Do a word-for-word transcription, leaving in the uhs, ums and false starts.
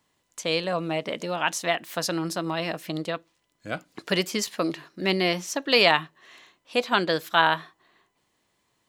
tale om, at, at det var ret svært for sådan nogen som mig at finde job ja. på det tidspunkt. Men øh, så blev jeg headhunted fra